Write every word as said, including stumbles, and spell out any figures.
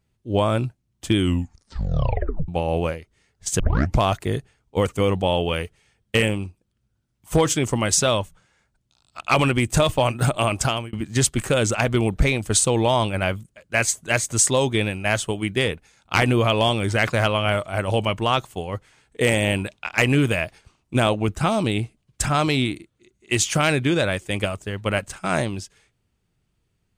One, two, ball away. Step in your pocket or throw the ball away. And fortunately for myself, I'm going to be tough on on Tommy just because I've been with Peyton for so long, and I've that's that's the slogan, and that's what we did. I knew how long exactly how long I, I had to hold my block for, and I knew that. Now with Tommy, Tommy is trying to do that, I think, out there, but at times